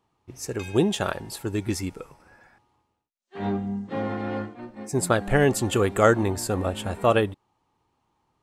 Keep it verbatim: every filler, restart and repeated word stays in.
A set of wind chimes for the gazebo. Since my parents enjoy gardening so much, I thought I'd